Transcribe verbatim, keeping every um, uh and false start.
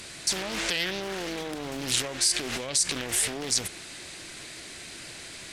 Isso não tem no, no, nos jogos que eu gosto, que nem o Forza.